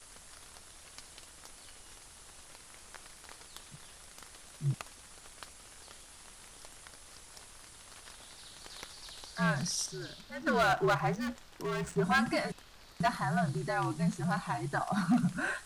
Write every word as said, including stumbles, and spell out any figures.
嗯，是，但是我我还是我喜欢更在寒冷地带，我更喜欢海岛。